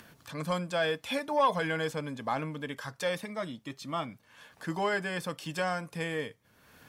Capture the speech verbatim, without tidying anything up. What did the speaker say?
당선자의 태도와 관련해서는 이제 많은 분들이 각자의 생각이 있겠지만 그거에 대해서 기자한테